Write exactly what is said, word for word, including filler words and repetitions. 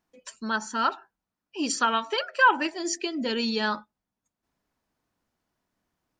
Yeṭṭef Maṣer, yesserɣ tamkarḍit n Skandarya.